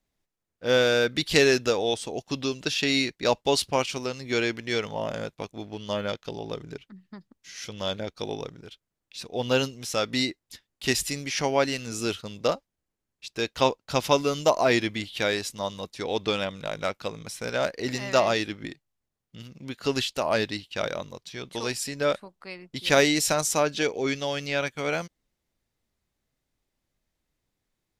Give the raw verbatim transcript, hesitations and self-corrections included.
Ee, bir kere de olsa okuduğumda şeyi yapboz parçalarını görebiliyorum. Aa, evet bak bu bununla alakalı olabilir. Şununla alakalı olabilir. İşte onların mesela bir kestiğin bir şövalyenin zırhında işte ka- kafalığında ayrı bir hikayesini anlatıyor o dönemle alakalı mesela. Elinde Evet. ayrı bir Hı hı, bir kılıçta ayrı hikaye anlatıyor. Çok Dolayısıyla çok garip ya. hikayeyi sen sadece oyunu oynayarak öğren